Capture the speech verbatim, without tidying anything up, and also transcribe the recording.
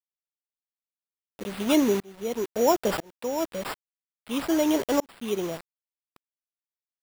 Der wienen yn dy jierren oates en toates giezelingen en ûntfieringen.